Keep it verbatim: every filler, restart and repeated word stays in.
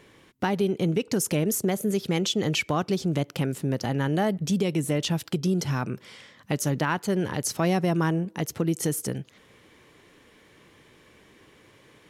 Bei den Invictus Games messen sich Menschen in sportlichen Wettkämpfen miteinander, die der Gesellschaft gedient haben. Als Soldatin, als Feuerwehrmann, als Polizistin.